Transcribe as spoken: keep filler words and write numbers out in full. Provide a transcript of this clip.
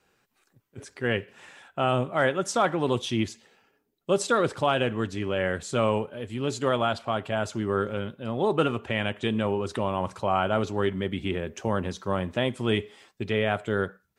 It's great. Uh, all right, let's talk a little Chiefs. Let's start with Clyde Edwards-Helaire. So if you listen to our last podcast, we were in a little bit of a panic, didn't know what was going on with Clyde. I was worried maybe he had torn his groin. Thankfully, the day after